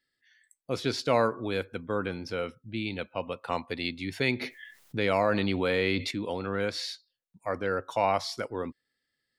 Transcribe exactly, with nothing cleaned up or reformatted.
Let's just start with the burdens of being a public company. Do you think they are in any way too onerous? Are there costs that were